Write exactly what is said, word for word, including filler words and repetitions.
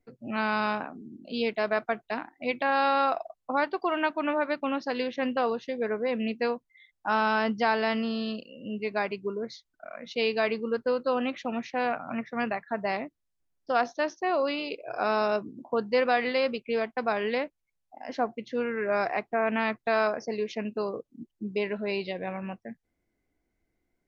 আহ ইয়েটা ব্যাপারটা, এটা হয়তো কোনো না কোনো ভাবে কোনো সলিউশন তো অবশ্যই বেরোবে। এমনিতেও আহ জ্বালানি যে গাড়িগুলো, আহ, সেই গাড়িগুলোতেও তো অনেক সমস্যা অনেক সময় দেখা দেয়। তো আস্তে আস্তে ওই আহ খদ্দের বাড়লে, বিক্রি বাট্টা বাড়লে আহ, সবকিছুর আহ, একটা না একটা সলিউশন তো বের হয়েই যাবে আমার মতে।